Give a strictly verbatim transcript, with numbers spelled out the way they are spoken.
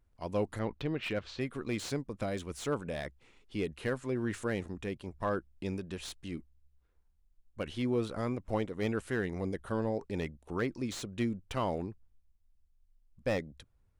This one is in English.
Although Count Timascheff secretly sympathized with Servadac, he had carefully refrained from taking part in the dispute. But he was on the point of interfering when the colonel, in a greatly subdued tone, begged